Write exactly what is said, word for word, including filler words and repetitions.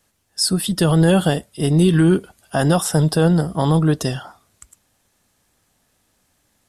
Sophie Turner est née le à Northampton en Angleterre.